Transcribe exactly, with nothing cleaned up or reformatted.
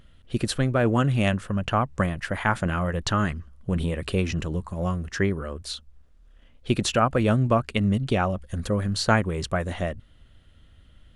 He could swing by one hand from a top branch for half an hour at a time when he had occasion to look along the tree roads. He could stop a young buck in mid-gallop and throw him sideways by the head.